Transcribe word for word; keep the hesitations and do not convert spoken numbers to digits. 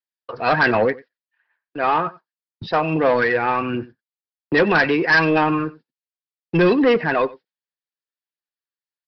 ở Hà Nội đó. Xong rồi um, nếu mà đi ăn um, nướng đi, Hà Nội